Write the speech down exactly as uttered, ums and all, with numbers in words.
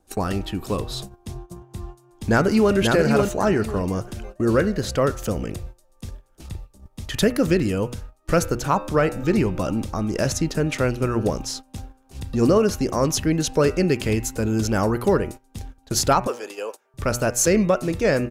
flying too close. Now that you understand how to fly your chroma, we're ready to start filming. To take a video, press the top right video button on the S T ten transmitter once. You'll notice the on-screen display indicates that it is now recording. To stop a video, press that same button again